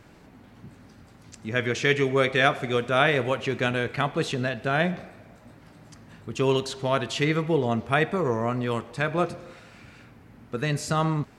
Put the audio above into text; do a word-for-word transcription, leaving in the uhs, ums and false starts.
You have your schedule worked out for your day of what you're going to accomplish in that day, which all looks quite achievable on paper or on your tablet. But then some